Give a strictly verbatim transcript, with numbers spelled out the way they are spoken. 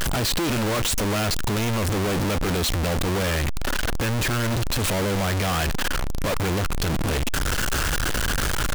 I stood and watched the last gleam of the white leopardess melt away, then turned to follow my guide, but reluctantly.